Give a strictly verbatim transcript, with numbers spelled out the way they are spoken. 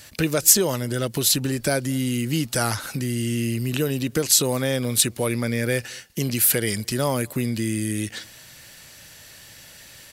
privazione della possibilità di vita di milioni di persone non si può rimanere indifferenti, no? E quindi